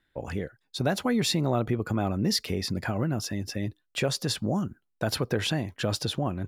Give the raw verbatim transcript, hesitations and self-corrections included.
here. So that's why you're seeing a lot of people come out on this case in the Kyle Rittenhouse saying, saying justice won. That's what they're saying. Justice won. And